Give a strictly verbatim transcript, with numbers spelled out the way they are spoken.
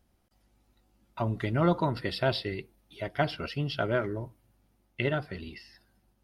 aunque no lo confesase y acaso sin saberlo, era feliz.